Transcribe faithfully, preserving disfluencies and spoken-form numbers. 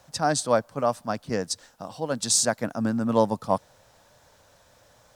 times do I put off my kids? Uh, hold on just a second. I'm in the middle of a call.